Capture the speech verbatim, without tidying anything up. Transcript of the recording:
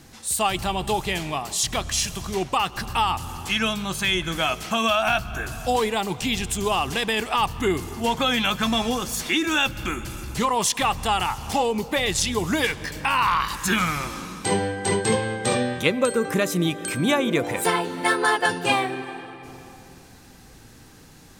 埼玉東建は資格取得をバックアップ。理論の精度がパワーアップ。おいらの技術はレベルアップ。若い仲間もスキルアップ。よろしかったらホームページをルックアップ。現場と暮らしに組合力。埼玉土建。